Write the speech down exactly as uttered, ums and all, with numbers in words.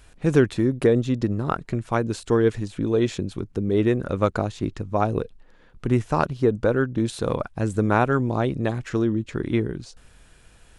Hitherto, Genji did not confide the story of his relations with the maiden of Akashi to Violet, but he thought he had better do so, as the matter might naturally reach her ears.